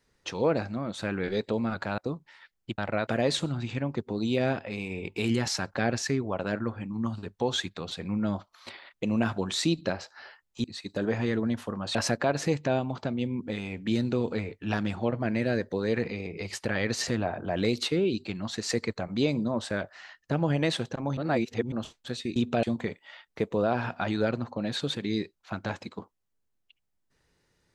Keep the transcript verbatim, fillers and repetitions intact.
ocho horas, ¿no? O sea, el bebé toma cada rato. Y para, para eso nos dijeron que podía eh, ella sacarse y guardarlos en unos depósitos, en unos, en unas bolsitas. Y si tal vez hay alguna información. A sacarse estábamos también eh, viendo eh, la mejor manera de poder eh, extraerse la, la leche y que no se seque también, ¿no? O sea, estamos en eso, estamos en ahí, no sé si y para que, que puedas ayudarnos con eso sería fantástico.